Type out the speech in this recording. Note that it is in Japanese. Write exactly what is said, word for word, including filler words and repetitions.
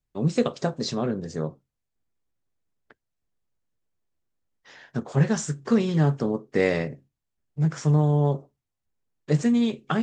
お店がピタって閉まるんですよ。これがすっごいいいなと思って、なんかその、別に相